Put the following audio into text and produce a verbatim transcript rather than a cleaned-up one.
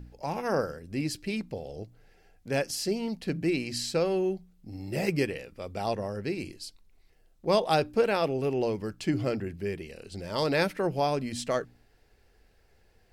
are these people that seem to be so negative about R Vs? Well, I put out a little over two hundred videos now, and after a while you start